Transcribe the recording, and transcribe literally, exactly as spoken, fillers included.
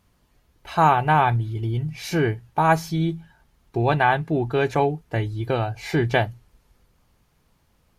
帕纳米林是巴西伯南布哥州的一个市镇。